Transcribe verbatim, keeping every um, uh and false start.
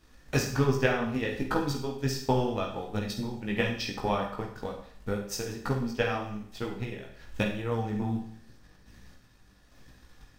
as it goes down here, if it comes above this fall level, then it's moving against you quite quickly. But as it comes down through here, then you're only moving.